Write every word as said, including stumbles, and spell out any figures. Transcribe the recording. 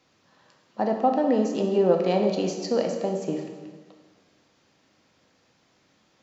But the problem is in Europe the energy is too expensive.